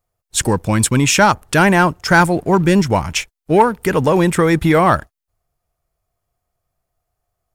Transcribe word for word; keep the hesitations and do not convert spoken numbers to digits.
Score points when you shop, dine out, travel, or binge watch. Or get a low intro A P R.